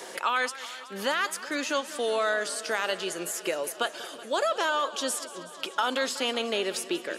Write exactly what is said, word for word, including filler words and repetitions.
ours, that's crucial for strategies and skills. But what about just understanding native speakers?